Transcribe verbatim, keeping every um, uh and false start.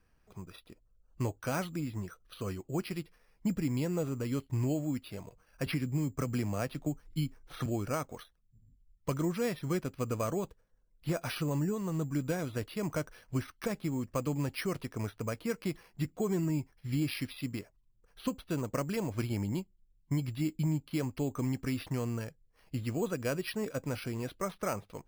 Но каждый из них, в свою очередь, непременно задает новую тему, очередную проблематику и свой ракурс. Погружаясь в этот водоворот, я ошеломленно наблюдаю за тем, как выскакивают, подобно чертикам из табакерки, диковинные вещи в себе. Собственно, проблема времени, нигде и никем толком не проясненная, и его загадочные отношения с пространством,